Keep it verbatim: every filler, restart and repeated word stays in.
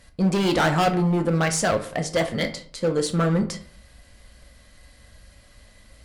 Indeed, I hardly knew them myself as definite till this moment.